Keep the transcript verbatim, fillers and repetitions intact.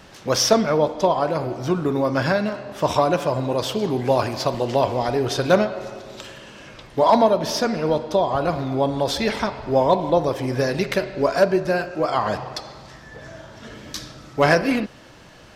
والسمع والطاعة له ذل ومهانة، فخالفهم رسول الله صلى الله عليه وسلم وأمر بالسمع والطاعة لهم والنصيحة، وغلظ في ذلك وأبدى وأعد. وهذه